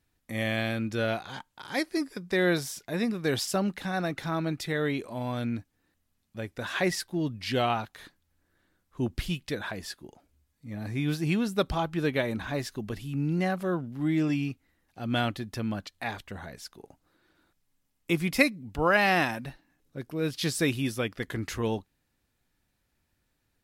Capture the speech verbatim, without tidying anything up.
And uh, I, I think that there's I think that there's some kind of commentary on like the high school jock who peaked at high school. You know, he was he was the popular guy in high school, but he never really amounted to much after high school. If you take Brad, like let's just say he's like the control